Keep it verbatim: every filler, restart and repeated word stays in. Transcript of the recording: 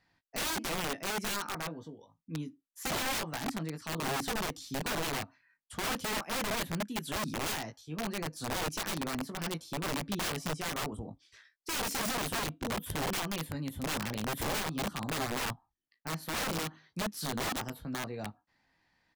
A 等于 A 加二百五十五，你 C P U 要完成这个操作，你是不是提供这个除了提供 A 的内存地址以外，提供这个指令加以外，你是不是还得提供一个必要的信息二百五十五？这个信息你说你不存到内存，你存到哪里？你存到银行的吗？啊，所以呢，你只能把它存到这个